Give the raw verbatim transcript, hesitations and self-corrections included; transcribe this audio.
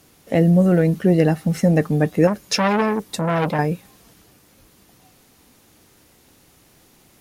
El módulo incluye la función de convertidor Trigger to Radii.